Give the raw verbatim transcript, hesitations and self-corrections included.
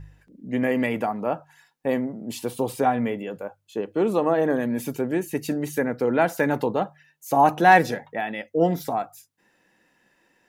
Güney Meydan'da hem işte sosyal medyada şey yapıyoruz ama en önemlisi tabii seçilmiş senatörler senatoda saatlerce, yani on saat